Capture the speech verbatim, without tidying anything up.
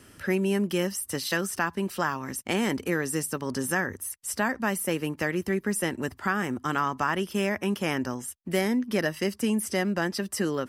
premium gifts to show-stopping flowers, and irresistible desserts. Start by saving thirty-three percent with Prime on all body care and candles. Then get a fifteen-stem bunch of tulips